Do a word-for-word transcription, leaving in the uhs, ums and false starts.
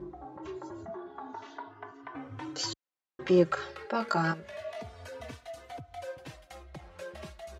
Пик. Пока.